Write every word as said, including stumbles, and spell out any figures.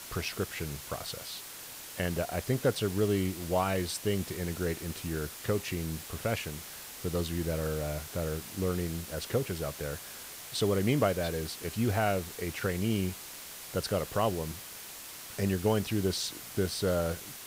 prescription process. And uh, I think that's a really wise thing to integrate into your coaching profession for those of you that are uh, that are learning as coaches out there. So what I mean by that is, if you have a trainee that's got a problem and you're going through this this uh,